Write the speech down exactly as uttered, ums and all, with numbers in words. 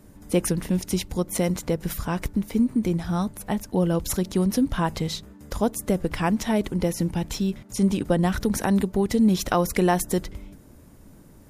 sechsundfünfzig Prozent der Befragten finden den Harz als Urlaubsregion sympathisch. Trotz der Bekanntheit und der Sympathie sind die Übernachtungsangebote nicht ausgelastet.